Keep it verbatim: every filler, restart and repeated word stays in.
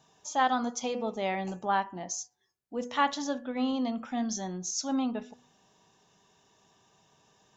sat on the table there in the blackness, with patches of green and crimson swimming before